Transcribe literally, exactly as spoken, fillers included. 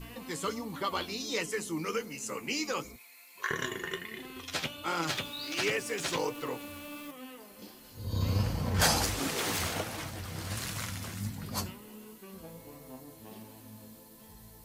Soy un jabalí y ese es uno de mis sonidos. Ah, y ese es otro.